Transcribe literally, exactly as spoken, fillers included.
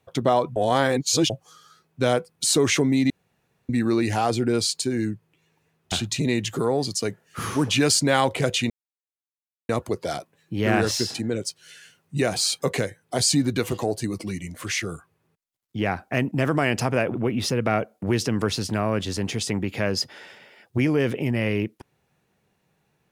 about why and social, that social media can be really hazardous to, to teenage girls. It's like, we're just now catching up with that. Yes. fifteen minutes. Yes. Okay. I see the difficulty with leading for sure. Yeah. And never mind on top of that, what you said about wisdom versus knowledge is interesting because we live in a